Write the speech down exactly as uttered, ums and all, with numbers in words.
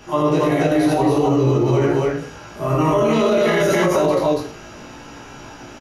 on the cancers all over the world. Uh, not only on the cancers but also